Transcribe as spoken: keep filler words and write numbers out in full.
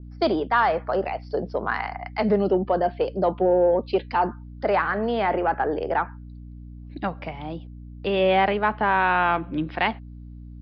trasferita e poi il resto insomma è, è venuto un po' da sé. Dopo circa tre anni è arrivata Allegra. Ok, è arrivata in fretta?